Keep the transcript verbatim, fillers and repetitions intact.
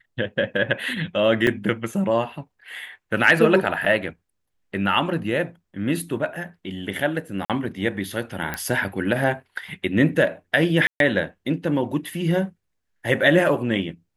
اه جدا بصراحه. ده انا عايز اقول لك على حاجه، ان عمرو دياب ميزته بقى اللي خلت ان عمرو دياب بيسيطر على الساحه كلها، ان انت اي حاله انت موجود فيها هيبقى لها اغنيه.